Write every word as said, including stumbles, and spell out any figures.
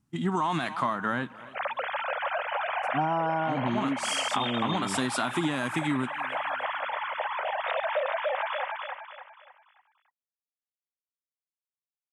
You were on that card, right? Uh, I want to. So. I, I want to say so. I think. Yeah, I think you were.